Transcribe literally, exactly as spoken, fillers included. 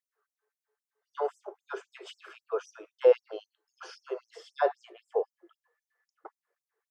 Un subito specifico sui temi, sulle messaggi di fondo.